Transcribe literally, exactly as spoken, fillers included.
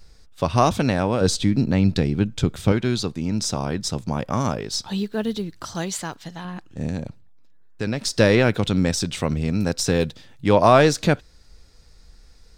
For half an hour, a student named David took photos of the insides of my eyes. Oh, you got to do close-up for that. Yeah. The next day, I got a message from him that said, "Your eyes kept..."